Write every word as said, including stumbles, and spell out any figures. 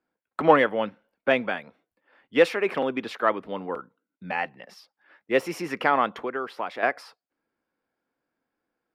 Good morning, everyone. Bang, bang. Yesterday can only be described with one word: madness. The S E C's account on Twitter slash X